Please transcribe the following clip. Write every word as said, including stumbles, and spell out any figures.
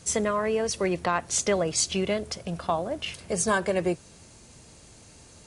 scenarios where you've got still a student in college? It's not going to be